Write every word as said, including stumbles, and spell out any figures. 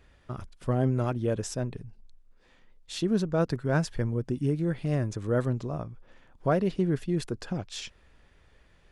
for I am not yet ascended. She was about to grasp him with the eager hands of reverent love. Why did he refuse to touch?